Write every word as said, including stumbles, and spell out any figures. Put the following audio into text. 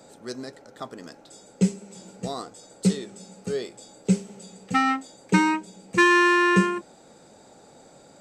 rhythmic accompaniment. One, two, three.